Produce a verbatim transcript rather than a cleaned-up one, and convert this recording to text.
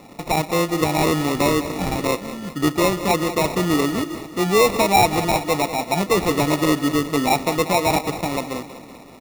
चाहते हैं कि जनरल मॉडल और डिटेल्स का जो कॉपी मिलेगी तो वो सब आज मैं आपको बताता हूँ। तो इसे जाने के लिए वीडियो को लास्ट तक देखो अगर आप क्वेश्चन लग रहे